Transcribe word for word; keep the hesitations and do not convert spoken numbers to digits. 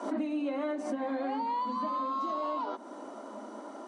The answer is